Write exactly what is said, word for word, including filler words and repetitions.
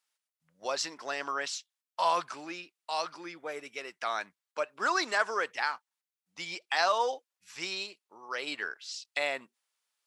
wasn't glamorous, ugly, ugly way to get it done, but really never a doubt. The L V Raiders. And